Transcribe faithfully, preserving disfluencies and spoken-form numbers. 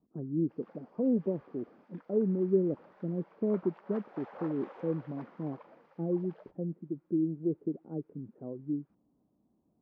I used up the whole bottle, and oh Marilla, when I saw the dreadful colour it turned my heart, I repented of being wicked, I can tell you.